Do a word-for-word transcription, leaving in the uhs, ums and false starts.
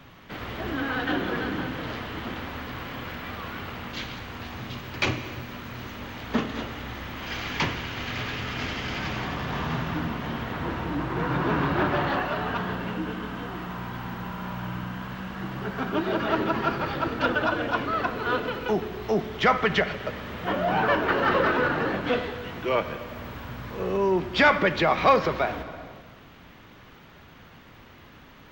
Oh, oh, jump it, jump. Go ahead. Oh, jump it, Jehoshaphat.